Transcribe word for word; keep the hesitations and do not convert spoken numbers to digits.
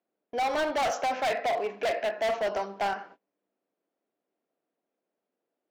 Norman bought Stir Fried Pork with Black Pepper for Donta